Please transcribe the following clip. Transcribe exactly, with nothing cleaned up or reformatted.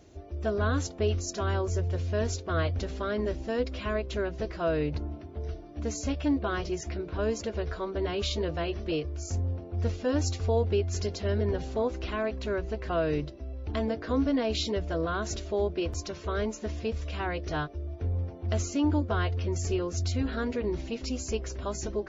The last bit styles of the first byte define the third character of the code. The second byte is composed of a combination of eight bits. The first four bits determine the fourth character of the code. And the combination of the last four bits defines the fifth character. A single byte conceals two hundred fifty-six possible